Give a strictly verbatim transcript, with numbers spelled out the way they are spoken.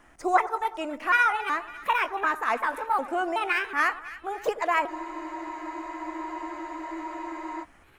ชวนเขาไปกินข้าวเนี่ยนะขนาดกูมาสายสามชั่วโมงครึ่งเนี่ยนะฮะมึงคิดอะไร